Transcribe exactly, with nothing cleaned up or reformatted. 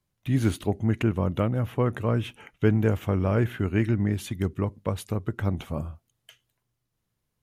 Dieses Druckmittel war dann erfolgreich, wenn der Verleih für regelmäßige Blockbuster bekannt war.